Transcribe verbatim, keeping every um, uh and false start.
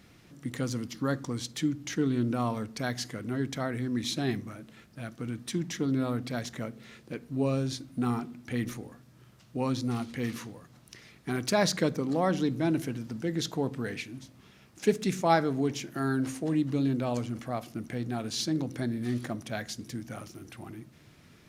because of its reckless two trillion dollar tax cut. Now, you're tired of hearing me saying but that, but a two trillion dollar tax cut that was not paid for, was not paid for. And a tax cut that largely benefited the biggest corporations, fifty-five of which earned forty billion dollars in profits and paid not a single penny in income tax in two thousand twenty.